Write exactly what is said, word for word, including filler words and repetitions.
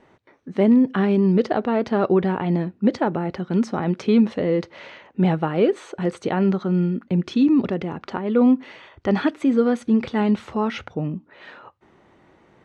Wenn ein Mitarbeiter oder eine Mitarbeiterin zu einem Themenfeld mehr weiß als die anderen im Team oder der Abteilung, dann hat sie sowas wie einen kleinen Vorsprung.